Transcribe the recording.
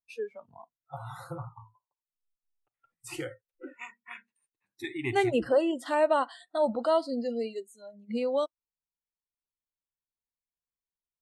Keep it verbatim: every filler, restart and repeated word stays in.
是什么？这个就一点。那你可以猜吧？那我不告诉你最后一个字，你可以问。